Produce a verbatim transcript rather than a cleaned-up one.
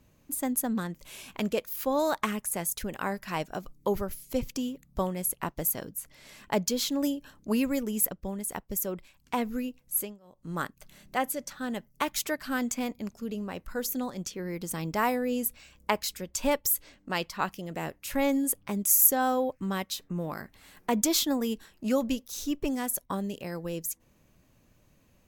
cents a month and get full access to an archive of over fifty bonus episodes. Additionally, we release a bonus episode every single month. That's a ton of extra content, including my personal interior design diaries, extra tips, my talking about trends, and so much more. Additionally, you'll be keeping us on the airwaves